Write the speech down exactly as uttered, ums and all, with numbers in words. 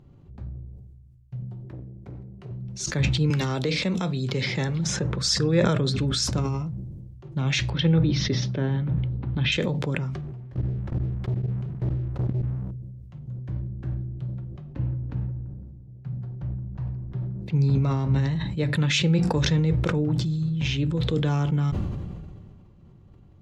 S každým nádechem a výdechem se posiluje a rozrůstá náš kořenový systém, naše opora. Vnímáme, jak našimi kořeny proudí životodárná